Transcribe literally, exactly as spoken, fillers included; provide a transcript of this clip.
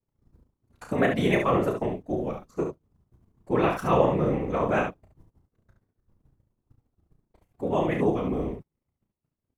คือมันดีในความรู้สึกของกูอะคือกูรักเขาอะมึงแล้วแบบกูบอกไม่ถูกกับมึง